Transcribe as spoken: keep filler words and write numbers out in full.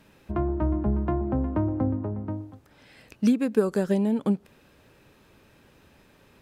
Liebe Bürgerinnen und